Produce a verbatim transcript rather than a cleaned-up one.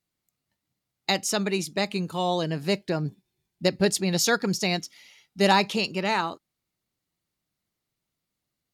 at somebody's beck and call and a victim that puts me in a circumstance that I can't get out.